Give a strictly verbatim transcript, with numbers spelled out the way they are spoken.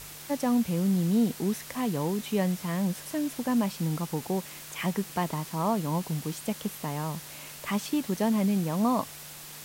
서정 배우님이 오스카 여우주연상 수상 소감하시는 거 보고 자극받아서 영어 공부 시작했어요. 다시 도전하는 영어.